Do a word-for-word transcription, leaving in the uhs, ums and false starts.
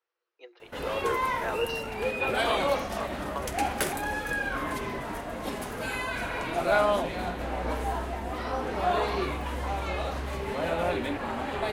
into each other. Alice. Hello.